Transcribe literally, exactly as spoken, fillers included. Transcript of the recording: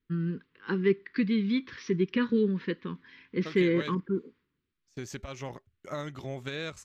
Mmh, avec que des vitres, c'est des carreaux en fait, hein, et OK, c'est ouais. un peu C'est c'est pas genre un grand verre,